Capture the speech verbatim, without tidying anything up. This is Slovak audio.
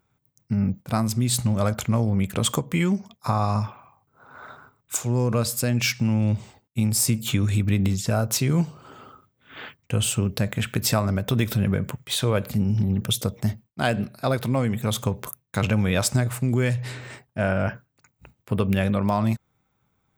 transmisnú elektronovú mikroskopiu a fluorescenčnú in situ hybridizáciu. To sú také špeciálne metódy, ktoré nebudem popisovať, nie je podstatné. Elektronový mikroskop, každému je jasné, ako funguje, e, podobne ako normálny.